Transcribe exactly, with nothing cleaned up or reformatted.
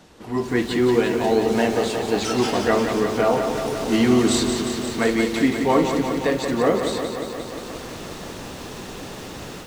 Group Review and all the members of this group are going to rappel. You use maybe three points to attach the ropes.